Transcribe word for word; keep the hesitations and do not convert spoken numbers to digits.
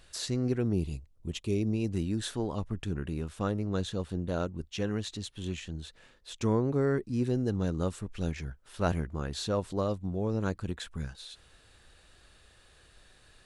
singular meeting, which gave me the useful opportunity of finding myself endowed with generous dispositions, stronger even than my love for pleasure, flattered my self-love more than I could express.